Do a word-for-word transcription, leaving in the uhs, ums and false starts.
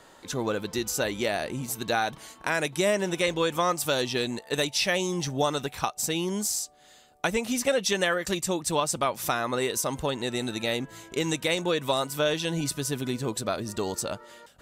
or whatever did say, yeah, he's the dad. And again, in the Game Boy Advance version, they change one of the cutscenes. I think he's going to generically talk to us about family at some point near the end of the game. In the Game Boy Advance version, he specifically talks about his daughter.